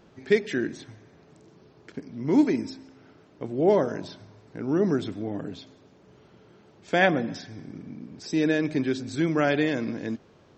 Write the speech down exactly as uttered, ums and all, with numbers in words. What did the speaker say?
pictures, movies of wars and rumors of wars. Famines. C N N can just zoom right in and